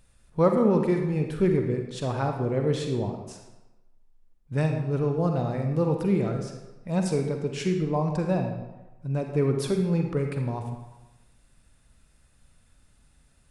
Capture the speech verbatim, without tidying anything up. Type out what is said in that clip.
Whoever will give me a twig of it shall have whatever she wants." Then Little One Eye and Little Three Eyes answered that the tree belonged to them, and that they would certainly break him off